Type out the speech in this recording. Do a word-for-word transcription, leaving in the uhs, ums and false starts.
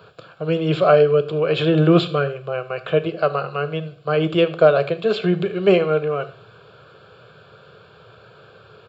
I mean if I were to actually lose my my my credit uh my my I mean my A T M card I can just re~ make a new one